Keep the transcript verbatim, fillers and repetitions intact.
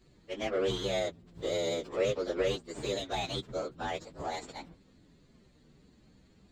Remember, we uh, uh, were able to raise the ceiling by an eight volt margin the last time.